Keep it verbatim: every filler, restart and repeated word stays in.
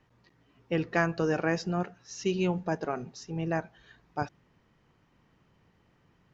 El canto de Reznor sigue un patrón similar, pasando de la melodía a la melodía.